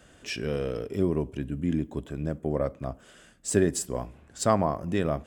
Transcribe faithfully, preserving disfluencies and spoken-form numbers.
evrov pridobili kot nepovratna sredstva. Sama dela